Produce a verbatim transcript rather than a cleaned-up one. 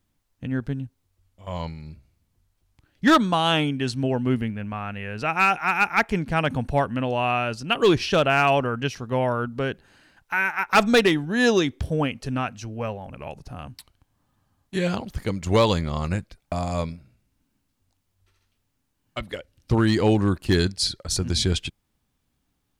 in your opinion? Um, Your mind is more moving than mine is. I I, I can kind of compartmentalize and not really shut out or disregard, but I, I've made a really point to not dwell on it all the time. Yeah, I don't think I'm dwelling on it. Um, I've got three older kids. I said this yesterday.